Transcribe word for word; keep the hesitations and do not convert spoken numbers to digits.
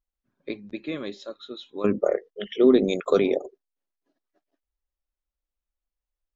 It became a success worldwide, including in Korea.